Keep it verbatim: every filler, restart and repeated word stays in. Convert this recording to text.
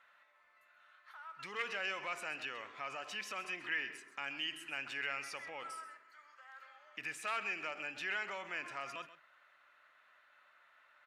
Duro Jaiye Obasanjo has achieved something great and needs Nigerian support. It is saddening that Nigerian government has not